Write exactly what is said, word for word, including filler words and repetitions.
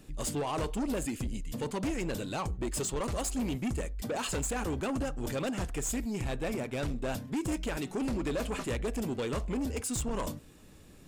اصله على طول لازق في ايدي، فطبيعي ندلعه باكسسوارات اصلي من بيتك باحسن سعر وجوده، وكمان هتكسبني هدايا جامده. بيتك يعني كل موديلات واحتياجات الموبايلات من الاكسسوارات.